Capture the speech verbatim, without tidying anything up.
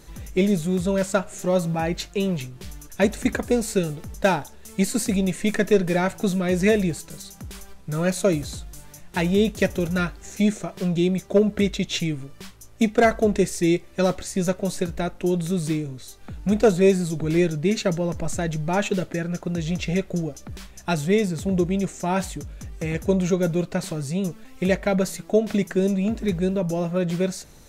eles usam essa Frostbite Engine. Aí tu fica pensando, tá, isso significa ter gráficos mais realistas. Não é só isso. A E A quer tornar FIFA um game competitivo. E para acontecer, ela precisa consertar todos os erros. Muitas vezes o goleiro deixa a bola passar debaixo da perna quando a gente recua. Às vezes, um domínio fácil, é, quando o jogador está sozinho, ele acaba se complicando e entregando a bola para o adversário.